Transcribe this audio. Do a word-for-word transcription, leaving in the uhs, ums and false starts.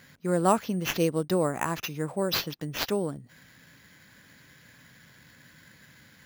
You are locking the stable door after your horse has been stolen.